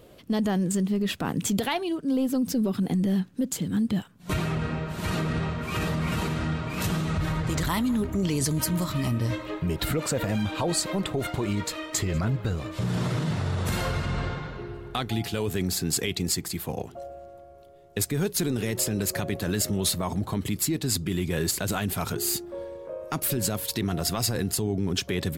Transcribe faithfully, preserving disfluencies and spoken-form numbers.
Na dann sind wir gespannt. Die drei Minuten Lesung zum Wochenende mit Tilman Dörr. Die drei Minuten Lesung zum Wochenende. Mit Flux F M Haus- und Hofpoet Tilman Dörr. Ugly clothing since eighteen sixty-four. Es gehört zu den Rätseln des Kapitalismus, warum Kompliziertes billiger ist als Einfaches. Apfelsaft, dem man das Wasser entzogen und später